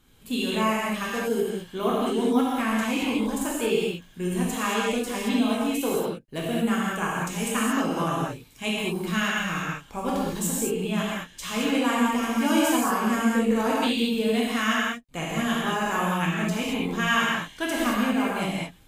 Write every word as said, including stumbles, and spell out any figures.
วิธีแรกนะคะก็คือลดหรือว่างดการใช้ถุงพลาสติกหรือถ้าใช้ก็ใช้ให้น้อยที่สุดและก็นำกลับมาใช้ซ้ำบ่อยๆให้คุ้มค่าค่ะเพราะว่าถุงพลาสติกเนี่ยใช้เวลาในการย่อยสลายนานเป็นร้อยปีทีเดียวนะคะแต่ถ้าหากว่าเราหันมาใช้ถุงผ้าก็จะทำให้เราเนี่ย